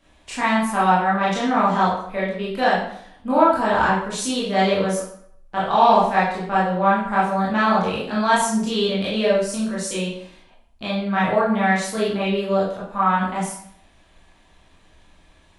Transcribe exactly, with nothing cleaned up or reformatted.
trance, however, my general health appeared to be good, nor could I perceive that it was at all affected by the one prevalent malady, unless indeed an idiosyncrasy in my ordinary sleep may be looked upon as